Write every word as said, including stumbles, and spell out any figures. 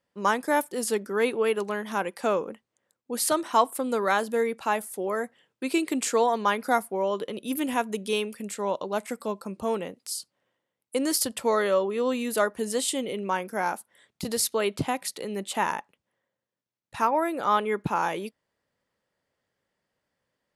Minecraft is a great way to learn how to code. With some help from the Raspberry Pi four, we can control a Minecraft world and even have the game control electrical components. In this tutorial, we will use our position in Minecraft to display text in the chat. Powering on your Pi, you